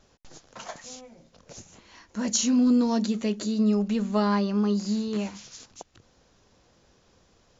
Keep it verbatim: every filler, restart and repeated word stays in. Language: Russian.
почему ноги такие неубиваемые